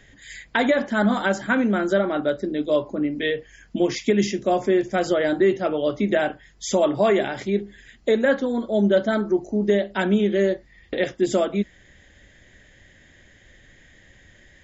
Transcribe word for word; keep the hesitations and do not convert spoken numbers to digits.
اگر تنها از همین منظرم البته نگاه کنیم به مشکل شکاف فزاینده طبقاتی در سالهای اخیر، علت اون عمدتاً رکود عمیق اقتصادی